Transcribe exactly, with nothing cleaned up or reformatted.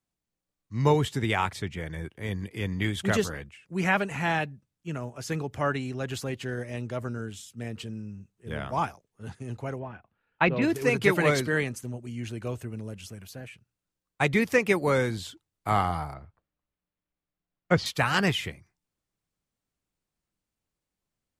most of the oxygen in in, in news we coverage. Just, we haven't had, you know, a single party legislature and governor's mansion in yeah. a while, in quite a while. I so do it think was a different it was, experience than what we usually go through in a legislative session. I do think it was uh, astonishing